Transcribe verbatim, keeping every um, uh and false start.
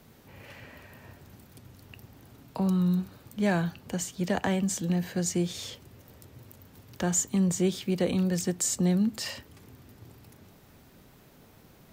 um ja, dass jeder Einzelne für sich das in sich wieder in Besitz nimmt,